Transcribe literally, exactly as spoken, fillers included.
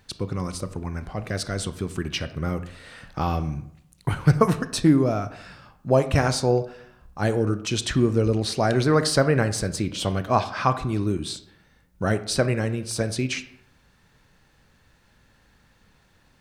spoken all that stuff for One Man Podcast, guys, so feel free to check them out. Um, I went over to uh, White Castle. I ordered just two of their little sliders. They were like seventy-nine cents each. So I'm like, oh, how can you lose, right? seventy-nine cents each.